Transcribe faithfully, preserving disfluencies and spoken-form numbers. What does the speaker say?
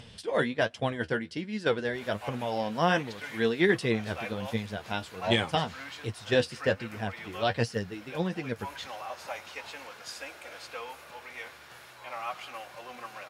store. You got twenty or thirty T Vs over there. You got to put them all online. Well, it's really irritating to have to go and change that password all yeah. the time. It's just a step that you have to do. Like I said, the, the only thing that functional outside kitchen with a sink and a stove over here, and our optional aluminum rim.